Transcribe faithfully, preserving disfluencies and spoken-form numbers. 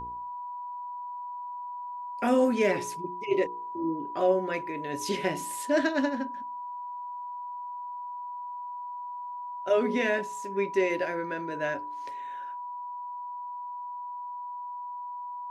Oh yes, we did at school. Oh my goodness, yes. Oh yes, we did. I remember that.